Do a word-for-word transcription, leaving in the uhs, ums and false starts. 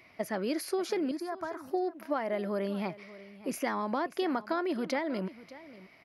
तस्वीर social media पर खूब वायरल हो रही हैं। इस्लामाबाद के मकामी होटल में